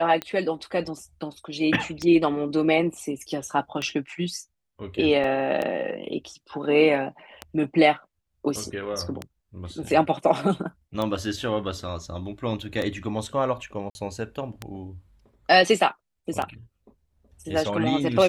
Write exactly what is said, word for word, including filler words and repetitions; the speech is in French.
actuelle, en tout cas dans, dans ce que j'ai étudié dans mon domaine, c'est ce qui se rapproche le plus okay. et, euh, et qui pourrait euh, me plaire aussi. Okay, ouais. Parce que bon, bah, c'est... c'est important. Non, bah c'est sûr, ouais, bah, c'est, un, c'est un bon plan en tout cas. Et tu commences quand alors? Tu commences en septembre ou... euh, C'est ça, c'est okay. ça. C'est ça, je commence en septembre.